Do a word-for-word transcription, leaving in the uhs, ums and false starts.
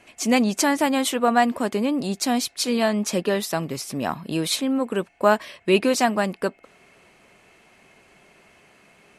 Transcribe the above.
지난 이천사 년 출범한 쿼드는 이천십칠 년 재결성됐으며 이후 실무그룹과 외교장관급